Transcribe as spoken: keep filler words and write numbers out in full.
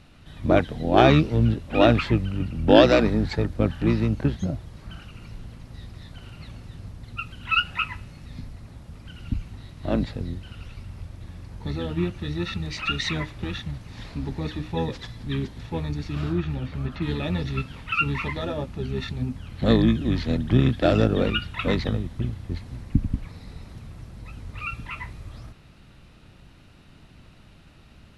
But why one should bother himself for pleasing Krishna? Answer me. Because our real position is to serve Krishna. Because we fall, we fall in this illusion of material energy, so we forgot our position. And no, we, we should do it otherwise. Why should I please Krishna?